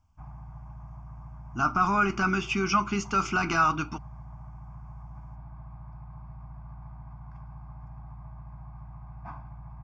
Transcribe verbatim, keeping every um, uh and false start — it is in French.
La parole est à Monsieur Jean-Christophe Lagarde pour...